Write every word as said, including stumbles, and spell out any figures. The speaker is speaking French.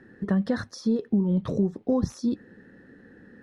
C'est un quartier où l'on trouve aussi